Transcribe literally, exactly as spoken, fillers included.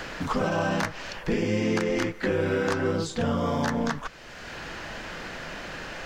cry. Big girls don't